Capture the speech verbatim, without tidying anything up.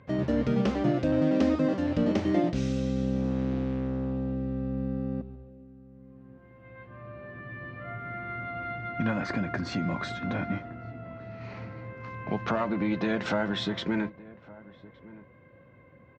You know that's going to consume oxygen, don't you? We'll probably be dead five or six minutes.